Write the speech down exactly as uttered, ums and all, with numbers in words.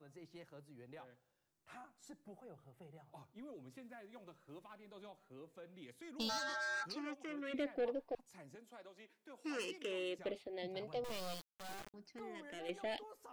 的这些核子原料，它是不会有核废料哦，因为我们现在用的核发电都是用核分裂，所以如果它产生出来的东西对环境没有影响。Personalmente me mucho en la cabeza